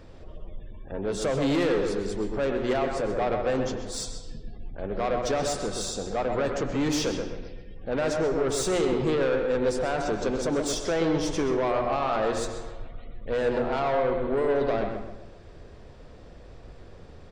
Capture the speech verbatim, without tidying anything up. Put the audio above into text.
And so he is, as we prayed at the outset, a God of vengeance, and a God of justice, and a God of retribution. And that's what we're seeing here in this passage. And it's somewhat strange to our eyes in our world. I